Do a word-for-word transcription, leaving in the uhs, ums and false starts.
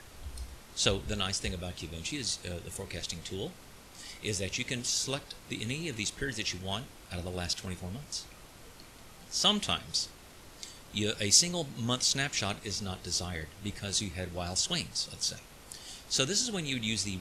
So the nice thing about DaVinci is uh, the forecasting tool is that you can select the, any of these periods that you want out of the last twenty-four months. Sometimes you, a single month snapshot is not desired because you had wild swings, let's say. So this is when you would use the